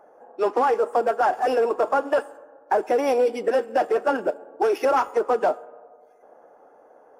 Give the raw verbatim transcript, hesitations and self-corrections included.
من فوائد الصدقات أن المتصدق الكريم يجد لذة في قلبه وانشراح في صدره.